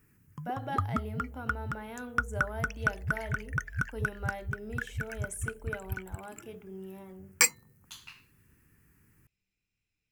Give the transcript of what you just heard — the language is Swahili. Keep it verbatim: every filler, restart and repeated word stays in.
Baba alimpa mama yangu zawadi ya gari kwenye maadhimisho ya siku ya wanawake duniani.